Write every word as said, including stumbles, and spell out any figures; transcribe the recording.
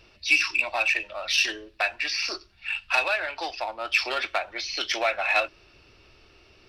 基础印花税呢是百分之四，海外人购房呢除了是百分之四之外呢，还要